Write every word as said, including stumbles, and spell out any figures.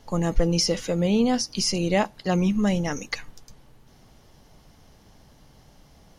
con aprendices femeninas y seguirá la misma dinámica.